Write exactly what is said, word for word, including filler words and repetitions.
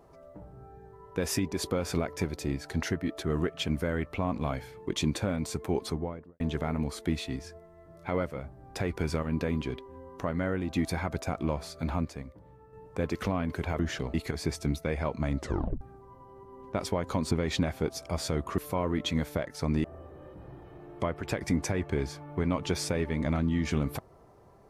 Their seed dispersal activities contribute to a rich and varied plant life, which in turn supports a wide range of animal species. However, tapirs are endangered, primarily due to habitat loss and hunting. Their decline could have crucial ecosystems they help maintain. That's why conservation efforts are so crucial, far-reaching effects on the. By protecting tapirs, we're not just saving an unusual and